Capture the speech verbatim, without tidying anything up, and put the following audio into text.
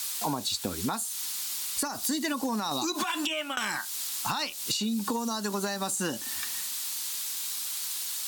お待ちしております。さあ、続いてのコーナーは、ウーパンゲーム。はい、新コーナーでございます。